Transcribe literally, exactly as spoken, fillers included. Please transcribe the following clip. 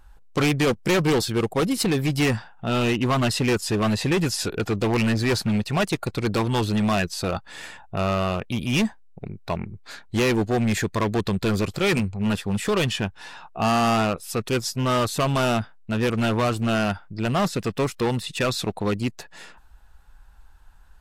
приобрел, приобрел себе руководителя в виде э, Ивана Оселедца. Иван Оселедец — это довольно известный математик, который давно занимается э, ИИ. Там, я его помню еще по работам TensorTrain, начал он еще раньше. А, соответственно, самое, наверное, важное для нас — это то, что он сейчас руководит